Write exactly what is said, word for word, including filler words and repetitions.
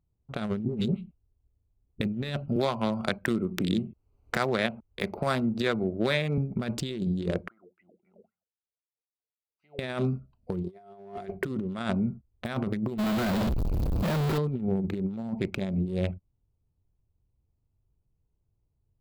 Tamo ni inek woko atudu pii ka wek ikwany jami weng ma tye iye atudu pien oyango atudu man ento ki dong malac en dong onongo gin mo keken iye.